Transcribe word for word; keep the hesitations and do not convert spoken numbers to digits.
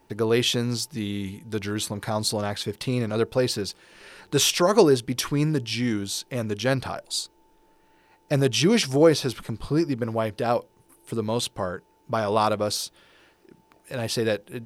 the Galatians, the, the Jerusalem Council in Acts fifteen, and other places, the struggle is between the Jews and the Gentiles. And the Jewish voice has completely been wiped out for the most part by a lot of us. And I say that